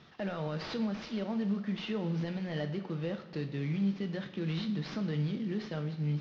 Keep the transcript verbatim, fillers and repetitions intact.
Alors, ce mois-ci, les rendez-vous culture vous amènent à la découverte de l'unité d'archéologie de Saint-Denis, le service